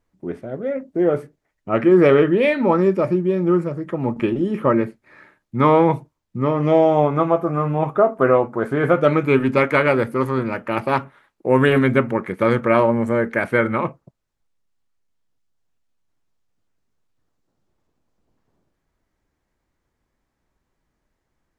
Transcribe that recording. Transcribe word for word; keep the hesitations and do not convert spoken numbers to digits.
Pues a ver, digo, aquí se ve bien bonito, así bien dulce, así como que, híjoles, no, no, no, no mato una mosca, pero pues sí, exactamente evitar que haga destrozos en la casa, obviamente porque está desesperado, no sabe qué hacer, ¿no?